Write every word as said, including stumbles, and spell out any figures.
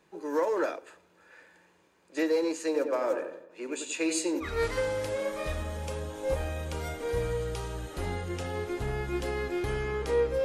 grown-up did anything about it. He was chasing...